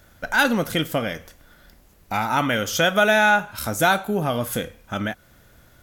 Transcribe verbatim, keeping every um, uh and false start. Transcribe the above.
ואז הוא מתחיל לפרט. העם היושב עליה, החזק הוא הרפה.